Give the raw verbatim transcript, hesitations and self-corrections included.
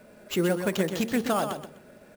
Actually, real quick here, keep your thought.